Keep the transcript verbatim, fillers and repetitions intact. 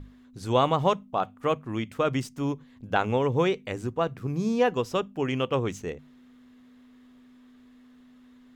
যোৱা মাহত পাত্ৰত ৰুই থোৱা বীজটো ডাঙৰ হৈ এজোপা ধুনীয়া গছত পৰিণত হৈছে